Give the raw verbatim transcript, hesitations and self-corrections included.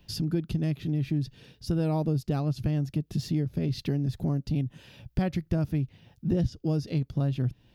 some good connection issues so that all those Dallas fans get to see your face during this quarantine. Patrick Duffy, this was a pleasure.